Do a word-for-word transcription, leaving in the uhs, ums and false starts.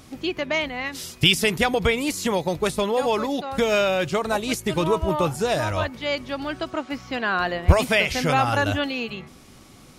Sentite bene? Ti sentiamo benissimo con questo nuovo questo, look uh, giornalistico due punto zero. Nuovo aggeggio molto professionale. Professional. Sembrava Brangiolini.